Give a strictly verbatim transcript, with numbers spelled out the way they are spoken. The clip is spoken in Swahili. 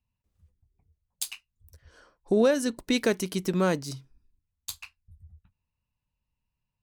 Huwezi kupika tikiti maji.